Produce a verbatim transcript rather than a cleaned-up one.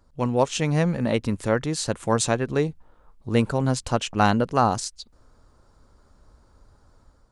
When watching him in eighteen thirty said foresightedly, "Lincoln has touched land at last."